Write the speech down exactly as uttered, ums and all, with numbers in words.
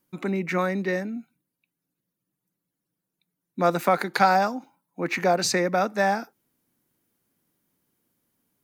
company joined in. Motherfucker Kyle, what you got to say about that?